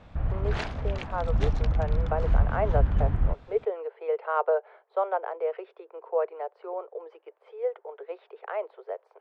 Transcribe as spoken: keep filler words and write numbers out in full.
nicht zehn Tage rufen können, weil es an Einsatzkräften und Mitteln gefehlt habe, sondern an der richtigen Koordination, um sie gezielt und richtig einzusetzen.